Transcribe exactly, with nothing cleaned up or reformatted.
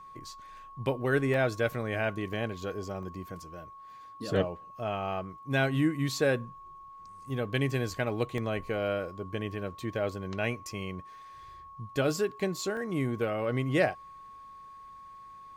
But where the Avs definitely have the advantage is on the defensive end. Yeah. So um, now you, you said, you know, Binnington is kind of looking like uh, the Binnington of two thousand nineteen. Does it concern you though? I mean, yeah.